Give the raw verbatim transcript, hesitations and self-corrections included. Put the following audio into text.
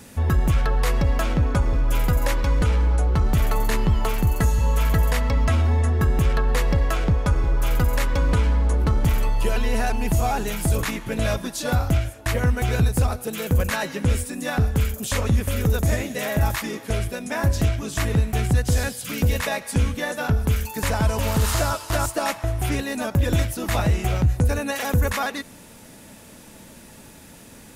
Girl, you had me falling so deep in love with ya. Girl, my girl, it's hard to live, but now you're missing ya. I'm sure you feel the pain that I feel, cause the magic was real, and there's a chance we get back together. Cause I don't wanna stop, stop, stop feeling up your little vibe, telling everybody